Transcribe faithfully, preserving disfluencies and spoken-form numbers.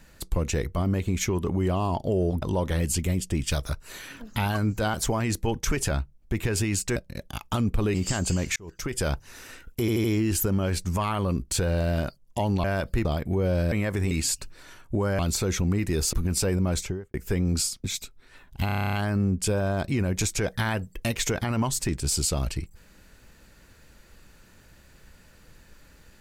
project by making sure that we are all loggerheads against each other. And that's why he's bought Twitter, because he's doing unpolitically he can to make sure Twitter is the most violent uh, online uh, people like we're doing everything east, where on social media people can say the most horrific things, and uh, you know, just to add extra animosity to society.